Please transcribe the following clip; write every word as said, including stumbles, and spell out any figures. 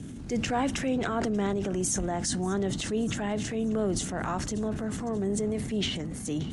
The drivetrain automatically selects one of three drivetrain modes for optimal performance and efficiency.